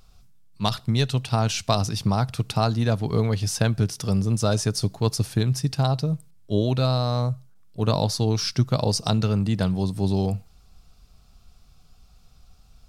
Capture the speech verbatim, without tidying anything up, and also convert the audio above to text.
Macht mir total Spaß. Ich mag total Lieder, wo irgendwelche Samples drin sind, sei es jetzt so kurze Filmzitate oder, oder auch so Stücke aus anderen Liedern, wo, wo so